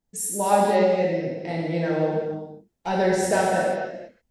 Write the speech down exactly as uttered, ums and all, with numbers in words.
Logic and, and, you know, other stuff that